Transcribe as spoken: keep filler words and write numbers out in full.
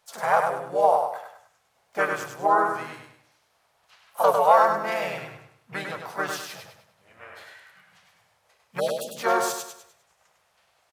to have a walk that is worthy of our name being a Christian. Not to just